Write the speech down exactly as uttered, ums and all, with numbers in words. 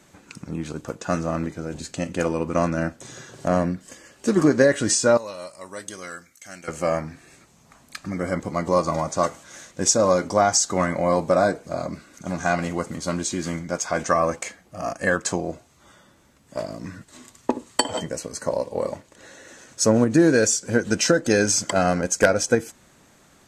I usually put tons on because I just can't get a little bit on there. Um, typically they actually sell a, a regular kind of, um, I'm going to go ahead and put my gloves on while I talk. They sell a glass scoring oil, but I um, I don't have any with me, so I'm just using, that's hydraulic uh, air tool. Um, I think that's what it's called, oil. So when we do this, the trick is um, it's got to stay